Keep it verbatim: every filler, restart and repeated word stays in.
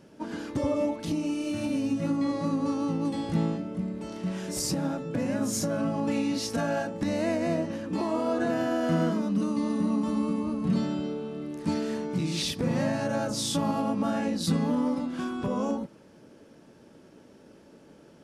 pouquinho. Se a bênção está demorando, espera só mais um pouco.